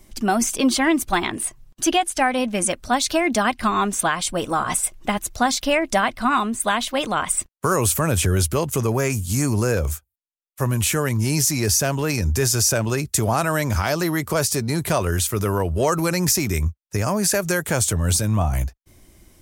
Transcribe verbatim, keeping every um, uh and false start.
most insurance plans. To get started, visit plushcare.com slash weight loss. That's plushcare.com slash weight loss. Burrow's furniture is built for the way you live. From ensuring easy assembly and disassembly to honoring highly requested new colors for their award-winning seating, they always have their customers in mind.